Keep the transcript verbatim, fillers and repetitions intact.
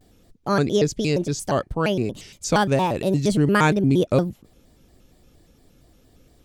on E S P N to start praying. Saw that and it just reminded me of